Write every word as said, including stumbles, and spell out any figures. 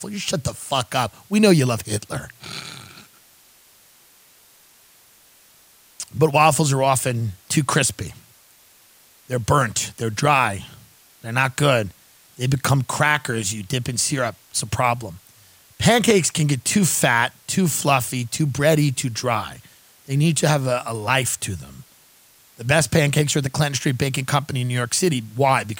Will you shut the fuck up? We know you love Hitler. But waffles are often too crispy. They're burnt. They're dry. They're not good. They become crackers you dip in syrup. It's a problem. Pancakes can get too fat, too fluffy, too bready, too dry. They need to have a, a life to them. The best pancakes are at the Clinton Street Baking Company in New York City. Why? Because